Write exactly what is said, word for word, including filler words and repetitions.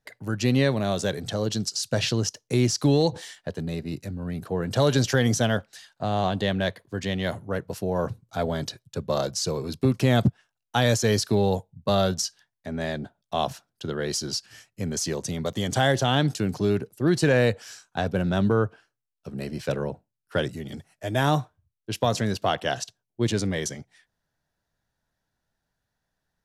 Virginia when I was at Intelligence Specialist A School at the Navy and Marine Corps Intelligence Training Center uh, on Dam Neck, Virginia, right before I went to Buds. So it was boot camp, I S A school, Buds, and then off to the races in the SEAL team. But the entire time, to include through today, I have been a member of Navy Federal Credit Union. And now they're sponsoring this podcast, which is amazing.